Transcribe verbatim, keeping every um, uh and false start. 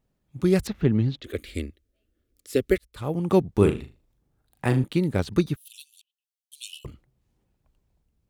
بہٕ یژھہٕ فلمہ ہٕنٛز ٹکٹ ہیٚنۍ، ژےٚ پیٹھ تھاون گوٚو بٔلۍ، امہ کنۍ گژھٕ بہٕ یہ فلم ہمیشہٕ وُچھُن۔